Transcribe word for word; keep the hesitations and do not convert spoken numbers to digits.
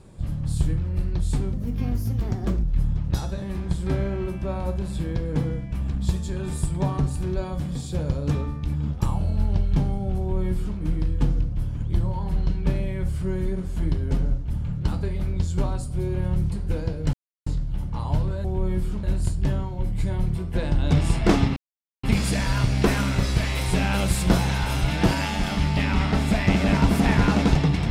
Streams of the cement. Nothing's real about this year. She just wants to love herself. I won't move away from here. You won't be afraid of fear. Nothing's worse but empty beds. I'll let away from this now will come to pass. These I'm down the face, I swear.